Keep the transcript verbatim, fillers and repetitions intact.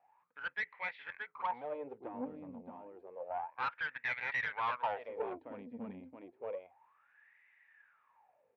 There's a big question. There's a big question. Millions of dollars on the dollars on the line. After the devastating wildfires of twenty twenty.